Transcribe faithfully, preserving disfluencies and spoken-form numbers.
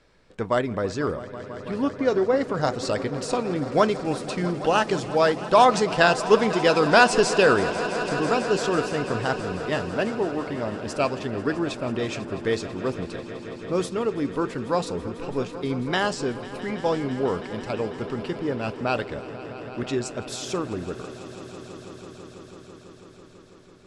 Dividing by zero. You look the other way for half a second, and suddenly one equals two, black is white, dogs and cats living together, mass hysteria. To prevent this sort of thing from happening again, many were working on establishing a rigorous foundation for basic arithmetic. Most notably Bertrand Russell, who published a massive three-volume work entitled The Principia Mathematica, which is absurdly rigorous.